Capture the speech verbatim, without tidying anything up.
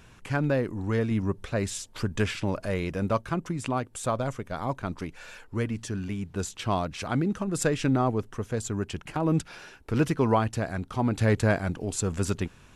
Can they really replace traditional aid? And are countries like South Africa, our country, ready to lead this charge? I'm in conversation now with Professor Richard Calland, political writer and commentator, and also visiting